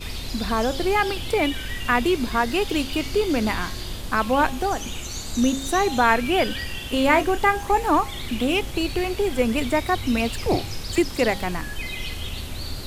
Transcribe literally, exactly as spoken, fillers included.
ᱵᱷᱟᱨᱚᱛ ᱨᱮᱭᱟᱜ ᱢᱤᱫᱴᱮᱱ ᱟᱹᱰᱤ ᱵᱷᱟᱜᱮ ᱠᱨᱤᱠᱮᱴ ᱴᱤᱢ ᱢᱮᱱᱟᱜᱼᱟ ᱾ ᱟᱵᱚᱣᱟᱜ ᱫᱚᱞ ᱢᱤᱫᱥᱟᱭ ᱵᱟᱨᱜᱮᱞ ᱮᱭᱟᱭ ᱜᱚᱴᱟᱝ ᱠᱷᱚᱱ ᱦᱚᱸ ᱰᱷᱮᱨ ᱴᱤ ᱴᱳᱭᱮᱱᱴᱤ ᱡᱮᱜᱮᱫ ᱡᱟᱠᱟᱛ ᱢᱮᱪ ᱠᱚ ᱡᱤᱛᱠᱟᱹᱨ ᱟᱠᱟᱱᱟ ᱾